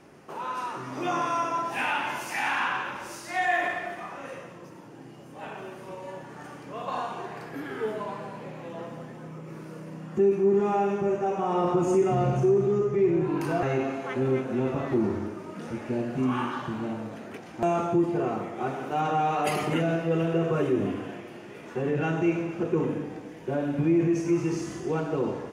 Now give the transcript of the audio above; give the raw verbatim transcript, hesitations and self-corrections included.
Teguran pertama pesilat sudut biru ke delapan puluh diganti dengan putra antara Alfian Yolanda Bayu dari ranting Pedung dan Dwi Rizky Siswanto.